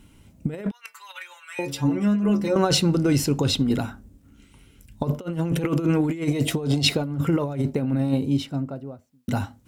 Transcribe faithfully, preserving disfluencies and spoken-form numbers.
매번 그 어려움에 정면으로 대응하신 분도 있을 것입니다. 어떤 형태로든 우리에게 주어진 시간은 흘러가기 때문에 이 시간까지 왔습니다.